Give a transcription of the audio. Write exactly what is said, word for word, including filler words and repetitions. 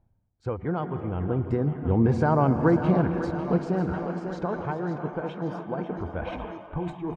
So if you're not looking on LinkedIn, you'll miss out on great candidates like Sandra. Start hiring professionals like a professional. Post your